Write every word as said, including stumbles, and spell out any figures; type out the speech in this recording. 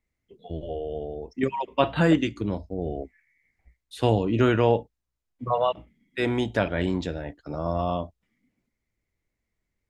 こうヨーロッパ大陸の方、そう、いろいろ回ってみたがいいんじゃないかな。